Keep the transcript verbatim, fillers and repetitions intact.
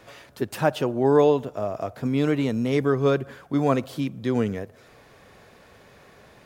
to touch a world, a community, a neighborhood, we want to keep doing it.